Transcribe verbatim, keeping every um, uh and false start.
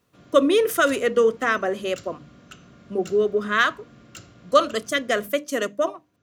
ko min fawi e dow taabal he pom mo goobu haako gonɗo caggal feccere pom